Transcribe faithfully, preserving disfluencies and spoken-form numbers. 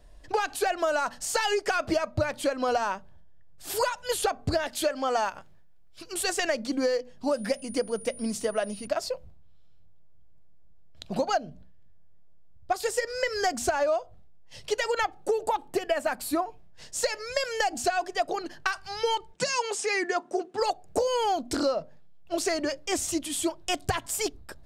Actuellement là, Sarika Pierre prend actuellement là. Frappe monsieur prend actuellement là. Monsieur Sénègue qui doit regretter il pour tête ministère planification. Vous comprenez? Parce que c'est même nèg ça yo qui te qu'on a concocté des actions, c'est même nèg ça yo qui te qu'on a monté une série de complot contre une série de institutions étatiques